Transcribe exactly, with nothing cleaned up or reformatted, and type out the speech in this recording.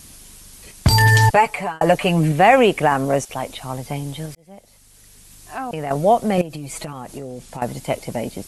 Becca, looking very glamorous, like Charlie's Angels, is it? Oh. There, what made you start your private detective agency?